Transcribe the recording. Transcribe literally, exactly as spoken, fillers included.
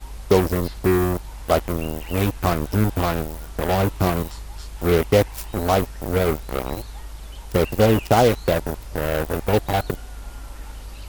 goes into like in May time, June time, July time, where it gets light very early. So it's very shy of that. Uh, they both happen